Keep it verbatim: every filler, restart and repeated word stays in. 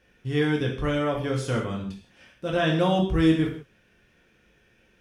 Hear the prayer of your servant, that I know pray before